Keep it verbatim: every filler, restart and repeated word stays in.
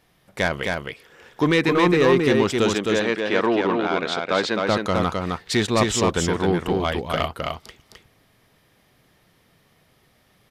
kävi. kävi. Kun mietin, Kun mietin omia ikimuistoisimpia hetkiä ruudun ääressä tai sen takana, takana siis lapsuuteni ruutuaikaa.